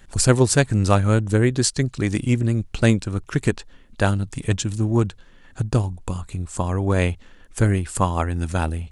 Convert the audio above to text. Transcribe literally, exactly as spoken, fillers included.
For several seconds I heard very distinctly the evening plaint of a cricket down at the edge of the wood, a dog barking far away, very far in the valley.